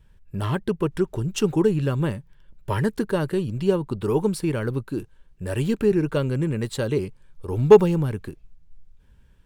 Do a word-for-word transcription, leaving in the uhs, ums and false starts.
நாட்டுப்பற்று கொஞ்சம் கூட இல்லாம பணத்துக்காக இந்தியாவுக்கு துரோகம் செய்யற அளவுக்கு நறைய பேர் இருக்காங்கன்னு நினைச்சாலே ரொம்ப பயமா இருக்கு.